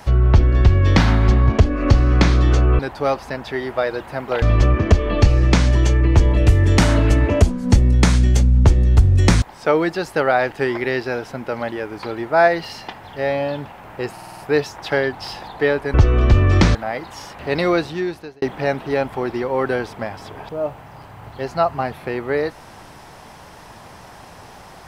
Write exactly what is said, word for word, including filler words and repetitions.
In the twelfth century by the Templars. So we just arrived to Igreja de Santa Maria dos Olivais, and it's this church built in the Knights, and it was used as a pantheon for the Order's masters. Well, it's not my favorite.